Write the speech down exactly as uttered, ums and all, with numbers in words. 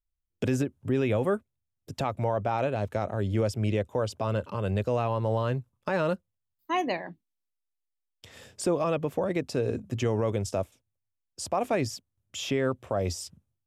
But is it really over? To talk more about it, I've got our U S media correspondent, Anna Nicolaou, on the line. Hi, Anna. Hi there. So, Anna, before I get to the Joe Rogan stuff, Spotify's share price